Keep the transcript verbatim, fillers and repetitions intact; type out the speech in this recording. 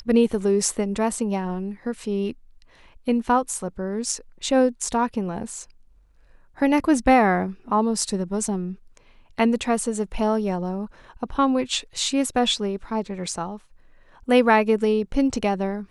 Beneath a loose, thin dressing gown, her feet, in felt slippers, showed stockingless. Her neck was bare, almost to the bosom, and the tresses of pale yellow, upon which she especially prided herself, lay raggedly pinned together